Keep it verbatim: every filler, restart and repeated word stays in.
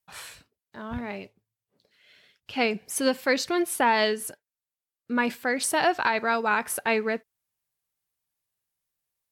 All right. Okay, so the first one says, my first set of eyebrow wax, I ripped